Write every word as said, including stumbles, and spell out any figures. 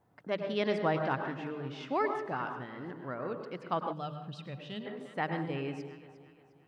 that he and his wife, Doctor Julie Schwartz Gottman, wrote. It's called The Love Prescription, Seven Days